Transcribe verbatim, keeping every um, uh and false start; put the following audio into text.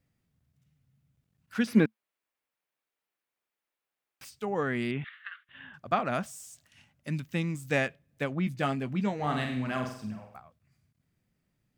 Christmas story about us and the things that, that we've done that we don't want anyone else to know about.